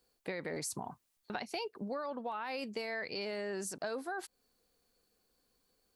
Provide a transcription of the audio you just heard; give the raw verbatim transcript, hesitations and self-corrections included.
very, very small. I think worldwide there is over